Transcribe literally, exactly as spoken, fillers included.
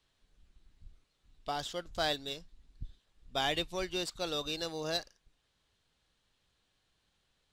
password file में by default जो इसका लॉगिन है वो है